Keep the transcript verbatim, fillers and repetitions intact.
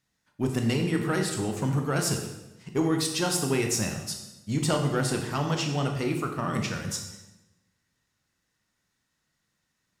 with the Name Your Price tool from Progressive. It works just the way it sounds. You tell Progressive how much you want to pay for car insurance,